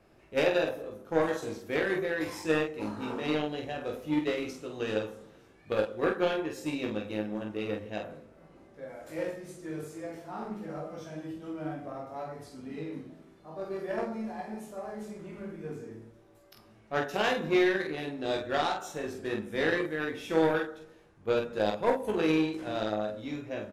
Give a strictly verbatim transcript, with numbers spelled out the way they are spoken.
Ed, of course, is very, very sick, and he may only have a few days to live, but we're going to see him again one day in heaven. Der Ed ist ja sehr krank, er hat wahrscheinlich nur mehr ein paar Tage zu leben, aber wir werden ihn eines Tages im Himmel wiedersehen. Our time here in uh, Graz has been very, very short, but uh, hopefully uh, you have